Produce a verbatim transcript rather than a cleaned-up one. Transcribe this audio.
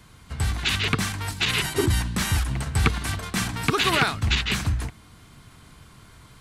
Look around!